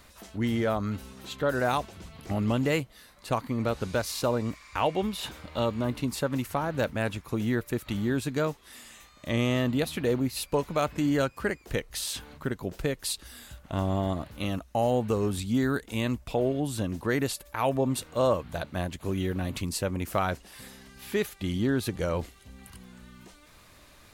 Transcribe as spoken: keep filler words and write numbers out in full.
We um, started out on Monday talking about the best-selling albums of nineteen seventy-five, that magical year fifty years ago. And yesterday we spoke about the uh, critic picks, critical picks, uh, and all those year-end polls and greatest albums of that magical year nineteen seventy-five, fifty years ago.